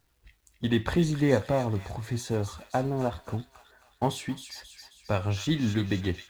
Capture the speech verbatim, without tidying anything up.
Il est présidé à par le professeur Alain Larcan, ensuite par Gilles Le Béguet.